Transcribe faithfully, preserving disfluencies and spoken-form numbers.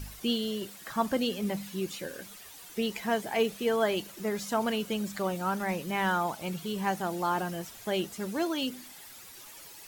the company in the future, because I feel like there's so many things going on right now and he has a lot on his plate to really